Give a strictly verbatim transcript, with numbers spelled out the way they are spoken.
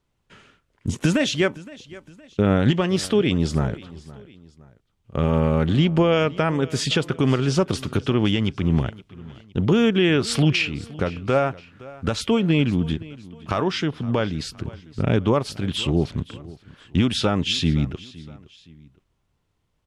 Ты знаешь, я... либо они истории не знают, либо там это сейчас такое морализаторство, которого я не понимаю. Были случаи, когда достойные люди, хорошие футболисты, да, Эдуард Стрельцов, например, Юрий Александрович Севидов,